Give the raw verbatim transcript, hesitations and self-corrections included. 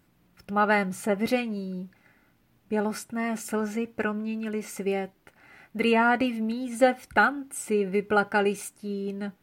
V tmavém sevření bělostné slzy proměnily svět. Dryády v míze v tanci vyplakaly stín.